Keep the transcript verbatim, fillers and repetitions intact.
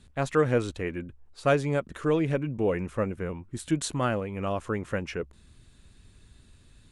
Astro hesitated, sizing up the curly-headed boy in front of him, who stood smiling and offering friendship.